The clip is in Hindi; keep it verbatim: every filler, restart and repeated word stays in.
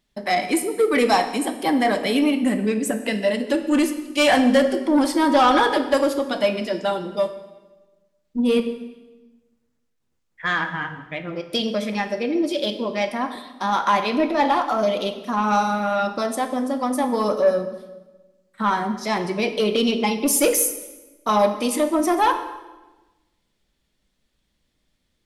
पता है, इसमें कोई बड़ी बात नहीं, सबके अंदर होता है, ये मेरे घर में भी सबके अंदर है, जब तक पूरी के अंदर तक पहुंच ना जाओ ना तब तक उसको पता ही नहीं चलता उनको। ये हाँ हाँ हाँ right, हो गए तीन क्वेश्चन याद हो गए ना मुझे। एक हो गया था अ, आर्यभट्ट वाला, और एक था कौन सा कौन सा कौन सा वो अ, हाँ जानजिबेर एटीन नाइनटी सिक्स। और तीसरा कौन सा था?